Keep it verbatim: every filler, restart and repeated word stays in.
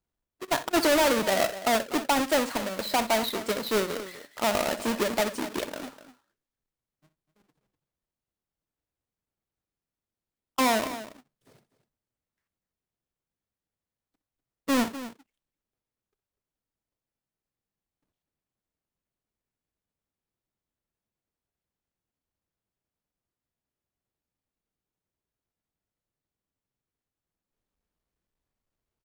那澳洲那里的呃一般正常的上班时间是呃几点到几点呢？哦，嗯嗯